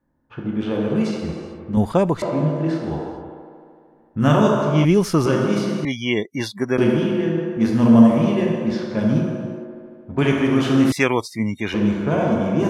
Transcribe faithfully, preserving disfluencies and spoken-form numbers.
Лошади бежали рысью, но ухабах сильно трясло. Народ явился за десять лье из Гадервиля, из Норманвиля, из Кани. Были приглашены все родственники жениха и невесты.